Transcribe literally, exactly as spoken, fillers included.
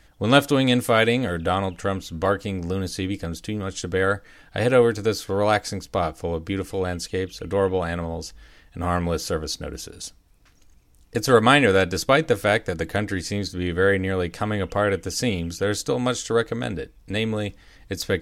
When left-wing infighting or Donald Trump's barking lunacy becomes too much to bear, I head over to this relaxing spot full of beautiful landscapes, adorable animals, and harmless service notices. It's a reminder that despite the fact that the country seems to be very nearly coming apart at the seams, there is still much to recommend it. Namely, its spectacular